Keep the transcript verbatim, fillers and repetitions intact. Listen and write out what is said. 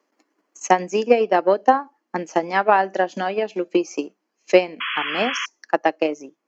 Senzilla i devota, ensenyava a altres noies l'ofici, fent, a més, catequesi.